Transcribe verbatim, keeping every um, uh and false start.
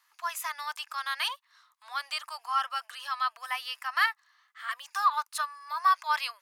पैसा नदिकन नै मन्दिरको गर्भगृहमा बोलाइएकामा हामी त अचम्ममा पर्यौं।